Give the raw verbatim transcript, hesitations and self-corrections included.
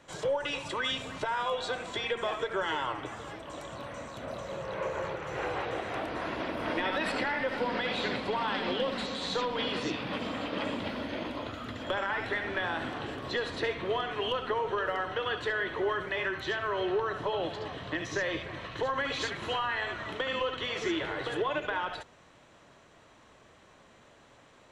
forty-three thousand feet above the ground. Now this kind of formation flying looks so easy, but I can uh, just take one look over at our military coordinator, General Worth Holt, and say, formation flying may look easy, guys. What about